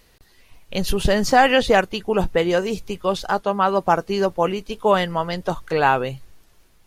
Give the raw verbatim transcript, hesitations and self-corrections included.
En sus ensayos y artículos periodísticos ha tomado partido político en momentos clave.